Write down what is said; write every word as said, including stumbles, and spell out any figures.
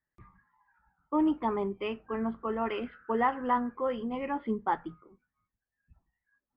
Únicamente con los colores polar blanco y negro simpático.